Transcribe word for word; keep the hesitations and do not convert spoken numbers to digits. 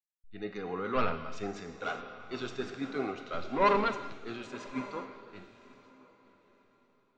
tiene que devolverlo al almacén central. Eso está escrito en nuestras normas, eso está escrito en